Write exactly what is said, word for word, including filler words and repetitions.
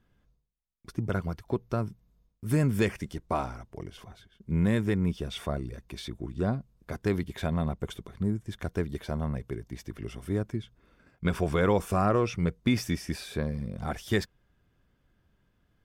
στην πραγματικότητα δεν δέχτηκε πάρα πολλές φάσεις. Ναι, δεν είχε ασφάλεια και σιγουριά. Κατέβηκε ξανά να παίξει το παιχνίδι της, κατέβηκε ξανά να υπηρετήσει τη φιλοσοφία της, με φοβερό θάρρος, με πίστη στις ε, αρχές.